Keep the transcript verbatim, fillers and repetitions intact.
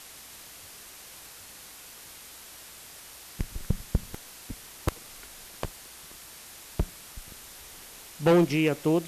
Bom dia a todos.